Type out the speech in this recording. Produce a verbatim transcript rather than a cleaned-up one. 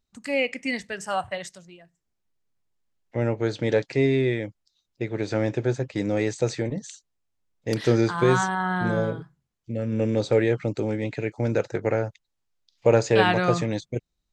¿Tú qué, qué tienes pensado hacer estos días? Bueno, pues mira que, que curiosamente pues aquí no hay estaciones, entonces pues no, Ah, no, no, no sabría de pronto muy bien qué recomendarte para, para hacer en claro. vacaciones.